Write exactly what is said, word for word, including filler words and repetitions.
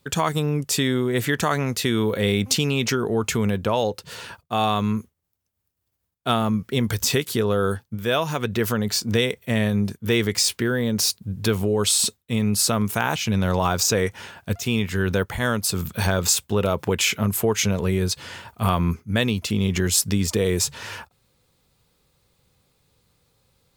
you're talking to if you're talking to a teenager or to an adult, um, um, in particular, they'll have a different ex- they and they've experienced divorce in some fashion in their lives. Say a teenager, their parents have, have split up, which unfortunately is um, many teenagers these days.